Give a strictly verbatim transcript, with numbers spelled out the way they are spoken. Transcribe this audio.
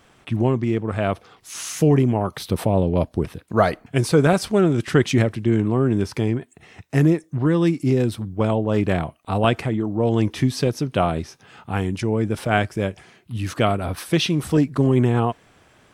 You want to be able to have forty marks to follow up with it. Right. And so that's one of the tricks you have to do and learn in this game. And it really is well laid out. I like how you're rolling two sets of dice. I enjoy the fact that you've got a fishing fleet going out.